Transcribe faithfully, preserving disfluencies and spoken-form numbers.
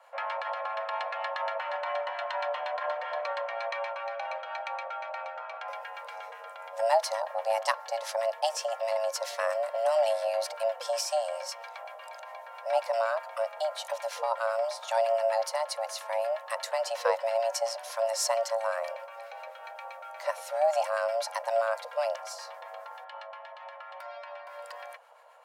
The motor will be adapted from an eighty millimeter fan normally used in P Cs. Make a mark on each of the four arms joining the motor to its frame at twenty-five millimeters from the center line. Cut through the arms at the marked points.